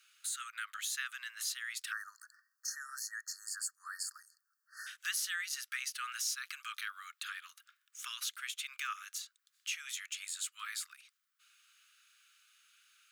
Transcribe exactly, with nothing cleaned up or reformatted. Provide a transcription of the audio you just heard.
Episode number seven in the series titled Choose Your Jesus Wisely. This series is based on the second book I wrote titled False Christian Gods, Choose Your Jesus Wisely.